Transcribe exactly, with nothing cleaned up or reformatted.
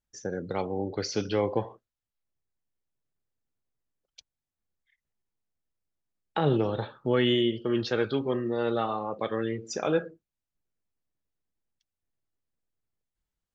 essere bravo con questo gioco. Allora, vuoi cominciare tu con la parola iniziale?